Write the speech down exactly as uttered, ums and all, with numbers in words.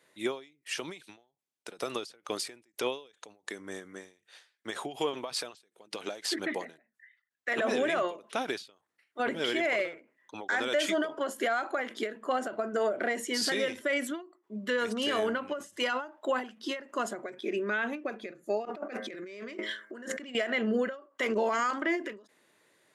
Y hoy, yo mismo, tratando de ser consciente y todo, es como que me, me, me juzgo en base a no sé cuántos likes me ponen. Te no lo me juro. Debería importar eso. ¿Por no qué? Como antes uno posteaba cualquier cosa. Cuando recién salió sí. el Facebook, Dios este... mío, uno posteaba cualquier cosa, cualquier imagen, cualquier foto, cualquier meme. Uno escribía en el muro, tengo hambre, tengo